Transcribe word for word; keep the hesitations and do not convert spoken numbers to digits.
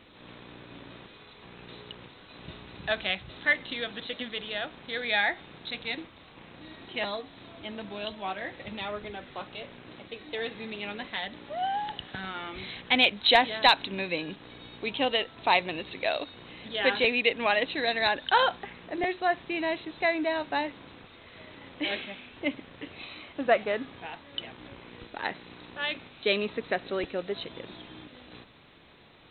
Okay, part two of the chicken video. Here we are, chicken killed in the boiled water, and now we're going to pluck it. I think Sarah's zooming in on the head. Um, and it just yeah. stopped moving. We killed it five minutes ago. Yeah. But Jamie didn't want it to run around. Oh, and there's Lestina. She's coming to help us. Okay. Is that good? Bye. Yeah. Bye. Bye. Jamie successfully killed the chicken.